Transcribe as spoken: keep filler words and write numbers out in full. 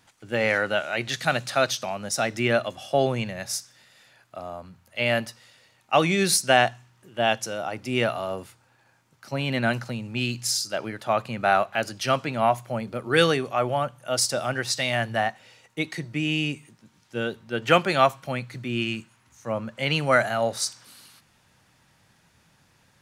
there that I just kind of touched on, this idea of holiness. Um, and I'll use that, that uh, idea of clean and unclean meats that we were talking about as a jumping off point, but really I want us to understand that it could be, the, the jumping off point could be from anywhere else